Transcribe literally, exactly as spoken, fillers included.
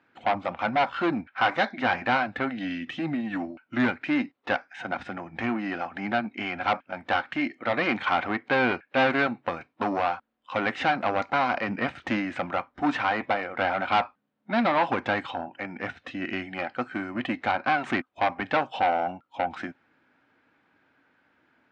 ความสำคัญมากขึ้นหากยักษ์ใหญ่ด้านเทคโนโลยีที่มีอยู่เลือกที่จะสนับสนุนเทคโนโลยีเหล่านี้นั่นเองนะครับหลังจากที่เราได้เห็นข่าว Twitter ได้เริ่มเปิดตัว Collection Avatar เอ็น เอฟ ที สำหรับผู้ใช้ไปแล้วนะครับแน่นอนว่าหัวใจของ เอ็น เอฟ ที เองเนี่ยก็คือวิธีการอ้างสิทธิ์ความเป็นเจ้าของของสิน